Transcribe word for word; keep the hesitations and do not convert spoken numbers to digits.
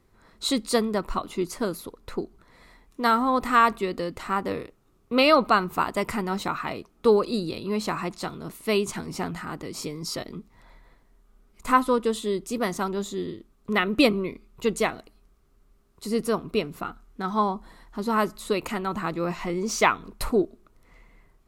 是真的跑去厕所吐，然后他觉得他的没有办法再看到小孩多一眼，因为小孩长得非常像他的先生。他说就是基本上就是男变女，就这样而已，就是这种变法。然后他说他所以看到他就会很想吐。